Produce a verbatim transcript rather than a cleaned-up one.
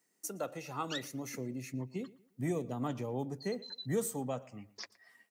اسم دا پیش همه شما شاهدی شما که بیا دما جواب بده بیا صحبت کنیم